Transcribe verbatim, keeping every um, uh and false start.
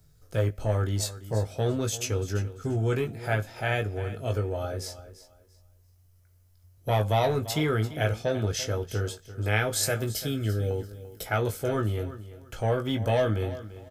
Day parties for homeless children who wouldn't have had one otherwise. While volunteering at homeless shelters, now seventeen-year-old Californian Tarvi Barman